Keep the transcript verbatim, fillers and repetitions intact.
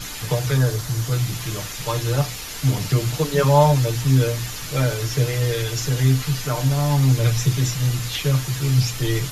Donc en fait, avec une pote depuis genre trois heures. Bon, on était au premier rang, on a pu euh, ouais, serrer, serrer tous leurs mains, on a fait dessiner des t-shirts et tout, c'était